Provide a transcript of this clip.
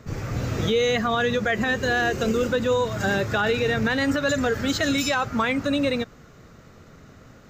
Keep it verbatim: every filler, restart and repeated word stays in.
ये हमारे जो बैठे हैं तंदूर पे जो कारीगर हैं, मैंने इनसे पहले परमिशन ली कि आप माइंड तो नहीं करेंगे।